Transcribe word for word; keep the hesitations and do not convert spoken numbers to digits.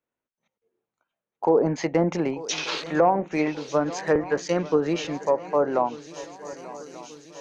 Coincidentally, Longfield once held the same position for furlong.